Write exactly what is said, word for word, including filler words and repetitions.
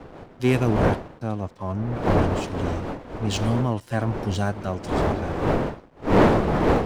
Ve daurada la font com el xoller, més no amb el ferm posat d'altres vegades.